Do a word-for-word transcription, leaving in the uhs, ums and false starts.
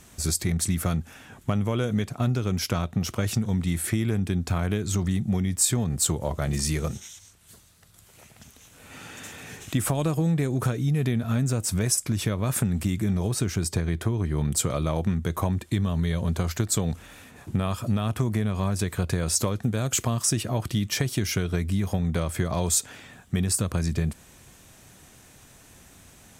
Systems liefern. Man wolle mit anderen Staaten sprechen, um die fehlenden Teile sowie Munition zu organisieren. Die Forderung der Ukraine, den Einsatz westlicher Waffen gegen russisches Territorium zu erlauben, bekommt immer mehr Unterstützung. Nach NATO-Generalsekretär Stoltenberg sprach sich auch die tschechische Regierung dafür aus. Ministerpräsident